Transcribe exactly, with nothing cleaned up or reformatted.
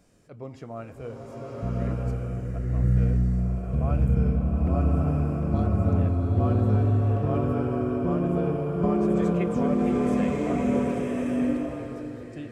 a bunch of minor thirds. Minor third, minor third, minor third, minor third, minor third, minor third, minor third, minor third. So it just keeps repeating.